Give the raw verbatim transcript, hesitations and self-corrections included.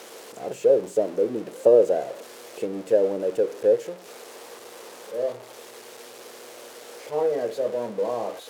I'll show them something they need to fuzz out. Can you tell when they took the picture? Yeah. Pontiac's up on blocks.